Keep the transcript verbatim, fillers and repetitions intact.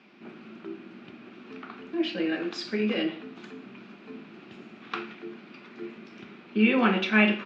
Actually, that looks pretty good. You do want to try to